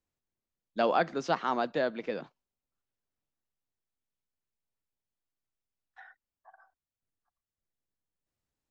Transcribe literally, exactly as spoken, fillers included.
لو اكل صح عملتها قبل كده.